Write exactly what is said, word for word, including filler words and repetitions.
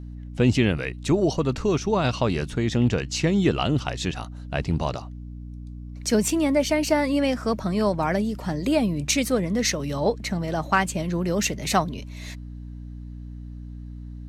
分析认为，九五后的特殊爱好也催生着千亿蓝海市场。来听报道。九七年的珊珊因为和朋友玩了一款恋与制作人的手游，成为了花钱如流水的少女。